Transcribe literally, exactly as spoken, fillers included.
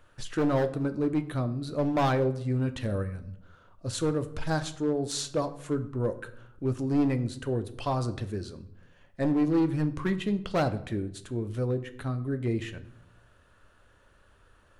Western ultimately becomes a mild Unitarian, a sort of pastoral Stopford Brooke with leanings towards positivism, and we leave him preaching platitudes to a village congregation.